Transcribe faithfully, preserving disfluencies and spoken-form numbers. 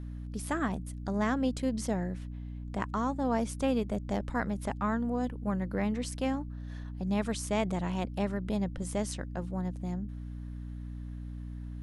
Besides, allow me to observe that although I stated that the apartments at Arnwood were on a grander scale, I never said that I had ever been a possessor of one of them.